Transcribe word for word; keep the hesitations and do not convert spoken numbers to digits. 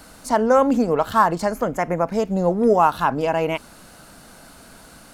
ฉันเริ่มหิวแล้วค่ะดิฉันสนใจเป็นประเภทเนื้อวัวค่ะมีอะไรเนี่ย